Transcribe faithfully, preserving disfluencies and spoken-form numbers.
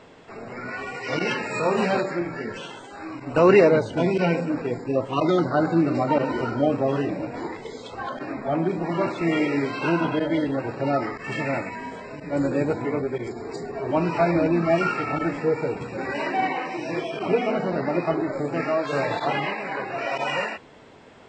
Dowry harassment case. Dowry harassment. Dowry harassment case. The father was harassing the mother with no dowry. One week before she threw the baby in the canal, canal, and the neighbors picked up the baby. One time early morning, she committed suicide. Mother committed suicide.